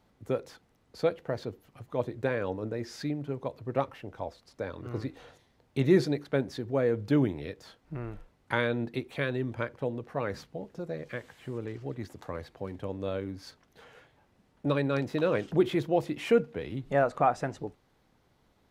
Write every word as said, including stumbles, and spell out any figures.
that Search Press have, have got it down, and they seem to have got the production costs down, because mm. it, it is an expensive way of doing it, mm. and it can impact on the price. What do they actually, what is the price point on those? nine ninety-nine, which is what it should be. Yeah, that's quite sensible.